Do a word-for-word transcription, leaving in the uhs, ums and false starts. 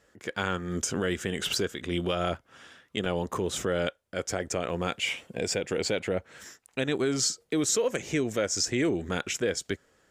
and Rey Fenix specifically were, you know, on course for a, a tag title match, et cetera, et cetera. And it was it was sort of a heel versus heel match, this, because